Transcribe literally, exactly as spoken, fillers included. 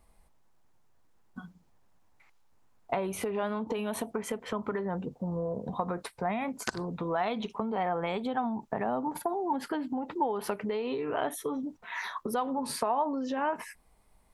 É, isso eu já não tenho essa percepção, por exemplo, com o Robert Plant, do, do L E D. Quando era L E D, eram, eram, são músicas muito boas, só que daí essas, os álbuns solos já